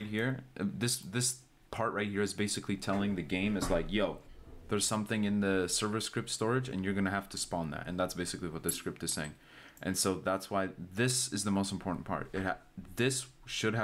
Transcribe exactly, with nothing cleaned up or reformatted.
here, this this part right here is basically telling the game is like, yo, there's something in the server script storage and you're gonna have to spawn that, and that's basically what the script is saying. And so that's why this is the most important part. It ha this should have